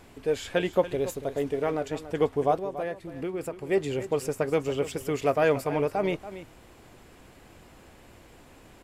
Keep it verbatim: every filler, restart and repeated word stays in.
I też helikopter jest to taka integralna część tego pływadła. Tak jak były zapowiedzi, że w Polsce jest tak dobrze, że wszyscy już latają samolotami,